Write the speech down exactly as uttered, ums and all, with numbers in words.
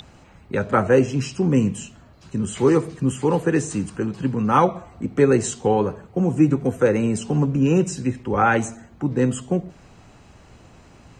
E através de instrumentos que nos, foi, que nos foram oferecidos pelo tribunal e pela escola, como videoconferência, como ambientes virtuais, pudemos concluir